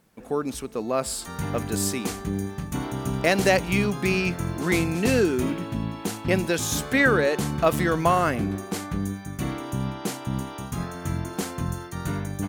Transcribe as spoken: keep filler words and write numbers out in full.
in accordance with the lusts of deceit. And that you be renewed in the spirit of your mind.